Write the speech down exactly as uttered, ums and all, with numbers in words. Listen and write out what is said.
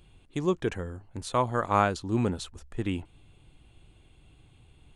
He looked at her and saw her eyes luminous with pity.